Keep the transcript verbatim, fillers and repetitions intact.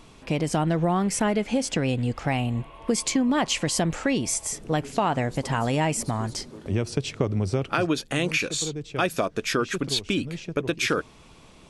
is on the wrong side of history in Ukraine was too much for some priests, like Father Vitaly Eismont. I was anxious. I thought the church would speak, but the church